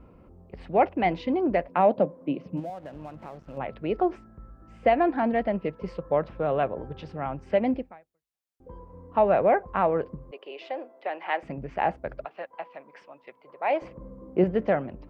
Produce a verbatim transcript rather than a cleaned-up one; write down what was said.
It's worth mentioning that out of these more than one thousand light vehicles, seven hundred fifty support fuel level, which is around seventy-five percent. However, our dedication to enhancing this aspect of F M X one fifty device is determined.